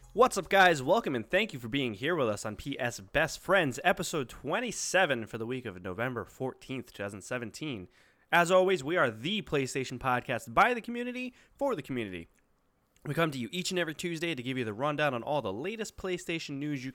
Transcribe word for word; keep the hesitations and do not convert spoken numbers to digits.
What's up, guys? Welcome and thank you for being here with us on P S Best Friends, episode twenty-seven for the week of November fourteenth, twenty seventeen. As always, we are the PlayStation podcast by the community, for the community. We come to you each and every Tuesday to give you the rundown on all the latest PlayStation news you